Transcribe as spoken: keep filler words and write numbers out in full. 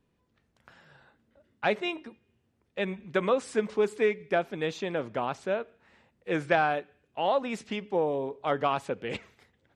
I think, and the most simplistic definition of gossip is that all these people are gossiping.